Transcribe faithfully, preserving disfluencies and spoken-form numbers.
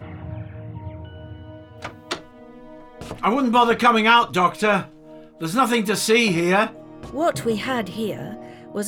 I wouldn't bother coming out, Doctor. There's nothing to see here. What we had here was